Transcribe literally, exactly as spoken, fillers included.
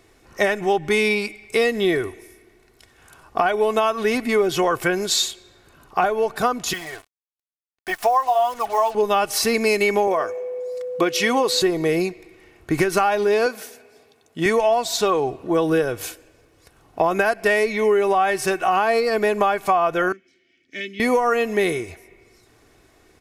and will be in you. I will not leave you as orphans. I will come to you. Before long, the world will not see me anymore, but you will see me. Because I live, you also will live. On that day, you will realize that I am in my Father, and you are in me,